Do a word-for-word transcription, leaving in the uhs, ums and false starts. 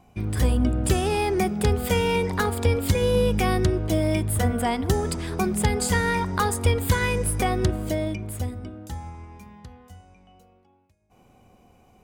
Trinkt Tee mit den Feen auf den Fliegenpilzen, sein Hut und sein Schal aus den feinsten Filzen.